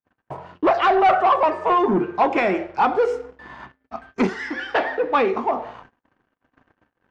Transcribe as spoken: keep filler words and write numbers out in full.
Look, I left off on food. Okay, I'm just... Wait, hold on.